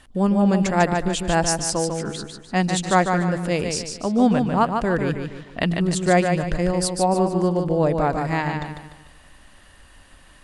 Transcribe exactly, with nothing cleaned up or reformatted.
One woman tried to push past the soldiers and to strike her in the face, a woman not thirty, and who was dragging a pale, squalid little boy by the hand.